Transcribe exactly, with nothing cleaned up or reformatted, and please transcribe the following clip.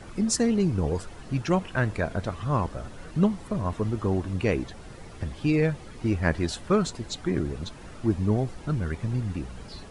In sailing north, he dropped anchor at a harbour not far from the Golden Gate, and here he had his first experience with North American Indians.